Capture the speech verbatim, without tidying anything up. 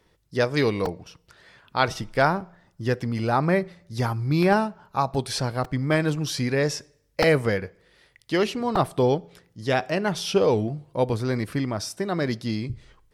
Για δύο λόγους. Αρχικά, γιατί μιλάμε για μία από τις αγαπημένες μου σειρές ever. Και όχι μόνο αυτό, για ένα show, όπως λένε οι φίλοι μας στην Αμερική,